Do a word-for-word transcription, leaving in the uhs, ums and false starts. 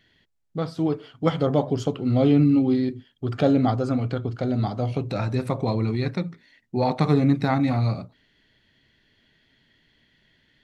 بس و- واحضر بقى كورسات اونلاين و... واتكلم مع ده زي ما قلت لك، واتكلم مع ده، وحط اهدافك واولوياتك. واعتقد ان انت يعني